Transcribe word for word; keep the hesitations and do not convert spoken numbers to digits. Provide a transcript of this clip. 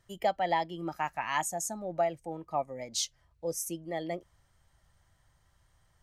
Hindi ka palaging makakaasa sa mobile phone coverage o signal ng